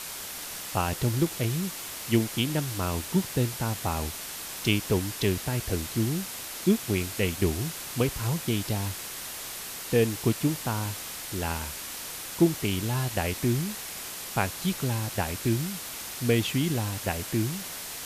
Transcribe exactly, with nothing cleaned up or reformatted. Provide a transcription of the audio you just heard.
Và trong lúc ấy, dùng chỉ năm màu guốc tên ta vào, trì tụng trừ tai thần chú, ước nguyện đầy đủ mới tháo dây ra. Tên của chúng ta là Cung Tỳ La Đại Tướng, Phạt Chiết La Đại Tướng, Mê Súy La Đại Tướng,